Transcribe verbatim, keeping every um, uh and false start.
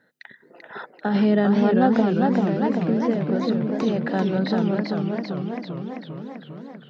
aheranwa n'agahinda n'inzego z'umutekano z'umuco